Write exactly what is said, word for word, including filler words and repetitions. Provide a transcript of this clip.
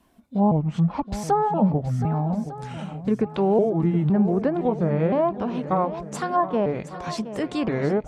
와, 무슨 합성인 것 같네요. 이렇게 또 우리 있는 모든 곳에 또 해가 화창하게 다시 뜨기를